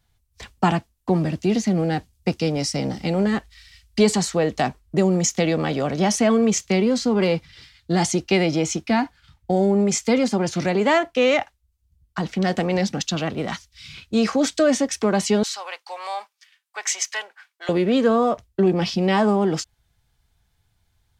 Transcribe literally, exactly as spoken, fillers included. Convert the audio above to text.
para convertirse en una pequeña escena, en una pieza suelta de un misterio mayor, ya sea un misterio sobre la psique de Jessica o un misterio sobre su realidad, que al final también es nuestra realidad. Y justo esa exploración sobre cómo coexisten lo vivido, lo imaginado, los